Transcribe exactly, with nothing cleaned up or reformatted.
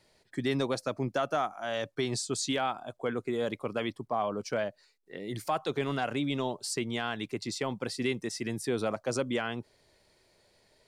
chiudendo questa puntata, eh, penso sia quello che ricordavi tu, Paolo, cioè eh, il fatto che non arrivino segnali che ci sia un presidente silenzioso alla Casa Bianca